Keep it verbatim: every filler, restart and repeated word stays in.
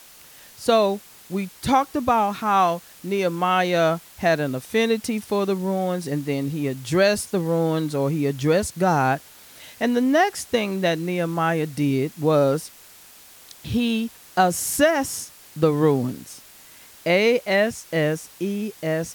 So we talked about how Nehemiah had an affinity for the ruins, and then he addressed the ruins, or he addressed God. And the next thing that Nehemiah did was he assessed the ruins. A S S E S